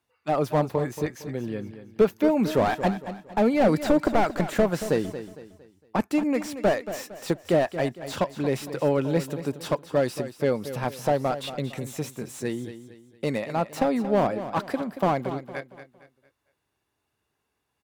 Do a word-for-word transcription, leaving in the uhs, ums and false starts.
That was one point six million. But films, right? And, and, and you know, we talk about controversy. I didn't expect to get a top list or a list of the top grossing films to have so much inconsistency in it. And I'll tell you why. I couldn't find a,